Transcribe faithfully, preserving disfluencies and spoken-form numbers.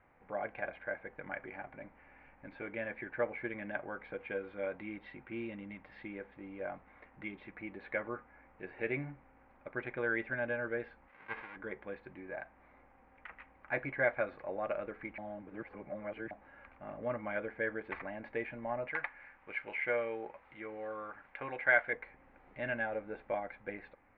broadcast traffic that might be happening. And so again, if you're troubleshooting a network such as uh, D H C P and you need to see if the uh, D H C P Discover is hitting a particular Ethernet interface, this is a great place to do that. IPTraf has a lot of other features. Uh, one of my other favorites is Land Station Monitor, which will show your total traffic in and out of this box based